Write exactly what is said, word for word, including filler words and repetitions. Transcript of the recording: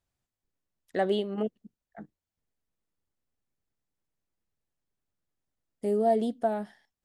La vi muy... De Dua Lipa.